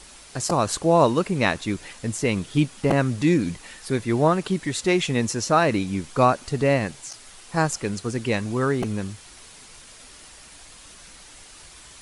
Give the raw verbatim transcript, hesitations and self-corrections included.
I saw a squaw looking at you and saying, "Heap damn dude," so if you want to keep your station in society, you've got to dance. Haskins was again worrying them.